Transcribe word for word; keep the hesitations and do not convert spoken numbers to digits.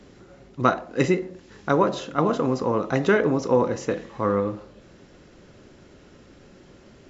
but is it I watch I watch almost all I enjoy almost all except horror